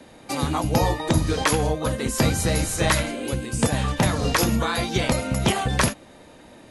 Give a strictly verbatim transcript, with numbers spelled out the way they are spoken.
When I walk through the door, what they say, say, say, what they say, Harold O'Brien.